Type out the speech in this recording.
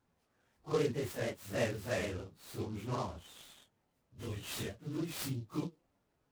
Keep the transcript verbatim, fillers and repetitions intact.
quarenta e sete zero zero somos nós. dois sete dois cinco